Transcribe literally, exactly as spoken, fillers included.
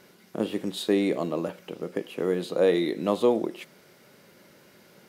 As you can see on the left of the picture is a nozzle which